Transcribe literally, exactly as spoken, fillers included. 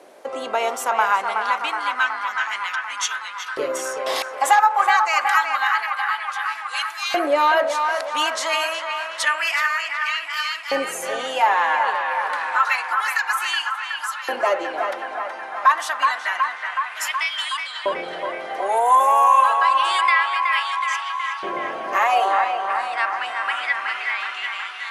Matibay ang samahan ng labinlimang mga anak ni Joey. Yes. Kasama po natin ang mga anak na anak Winwin, Yodge, B J, Joey Ann, M M, and Sia. Okay, kumusta ba si ang daddy niya? Paano siya bilang daddy? Matalino. Oh! Hindi namin naiisip. Ay! Mahirap, mahirap, mahirap.